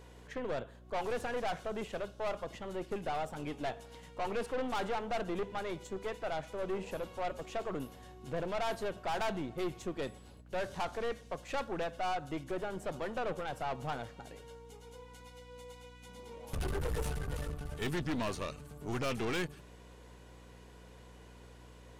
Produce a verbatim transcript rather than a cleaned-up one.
वर काँग्रेस आणि राष्ट्रवादी शरद पवार पक्षाने देखील दावा सांगितलाय। काँग्रेसकडून माजी आमदार दिलीप माने इच्छुक आहेत, तर राष्ट्रवादी शरद पवार पक्षाकडून धर्मराज काडादी हे इच्छुक आहेत। तर ठाकरे पक्षापुढे आता दिग्गजांचं बंड रोखण्याचं आव्हान असणार आहे। एबीपी माझा, उघडा डोळे।